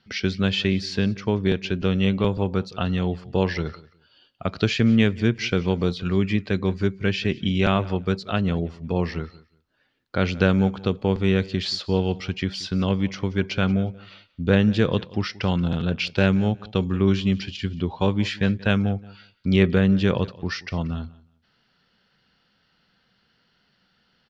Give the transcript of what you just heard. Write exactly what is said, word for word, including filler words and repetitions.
Przyzna się i Syn Człowieczy do niego wobec aniołów bożych. A kto się mnie wyprze wobec ludzi, tego wyprę się i ja wobec aniołów bożych. Każdemu, kto powie jakieś słowo przeciw Synowi Człowieczemu, będzie odpuszczone, lecz temu, kto bluźni przeciw Duchowi Świętemu, nie będzie odpuszczone.